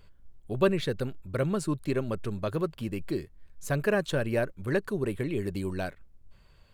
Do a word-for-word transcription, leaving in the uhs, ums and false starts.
உபநிஷதம், பிரம்ம சூத்திரம் மற்றும் பகவத் கீதைக்கு சங்கராச்சாரியார் விளக்க உரைகள் எழுதியுள்ளார்.